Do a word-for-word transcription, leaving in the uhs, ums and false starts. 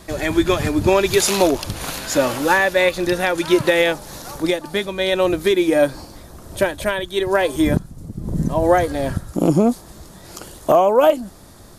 And we're going and we're going to get some more. So live action, this is how we get down. We got the bigger man on the video, trying trying to get it right here. All right now. Mm-hmm. All right.